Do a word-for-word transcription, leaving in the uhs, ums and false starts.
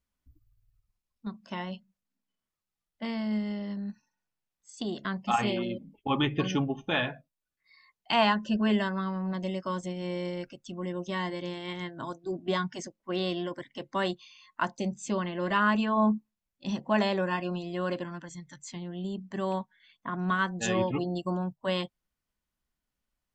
Ok. Ehm, sì, anche se... Hai- Vuoi metterci un buffet? Eh, anche quella è una, una delle cose che ti volevo chiedere, ho dubbi anche su quello, perché poi, attenzione, l'orario, eh, qual è l'orario migliore per una presentazione di un libro? A Eh, maggio, ritro- quindi comunque...